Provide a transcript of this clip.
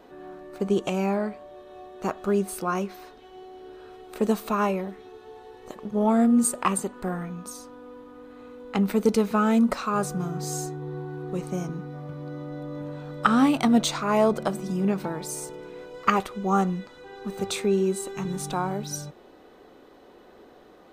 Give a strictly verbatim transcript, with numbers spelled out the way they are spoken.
for the air that breathes life, for the fire that warms as it burns, and for the divine cosmos within. I am a child of the universe, at one with the trees and the stars.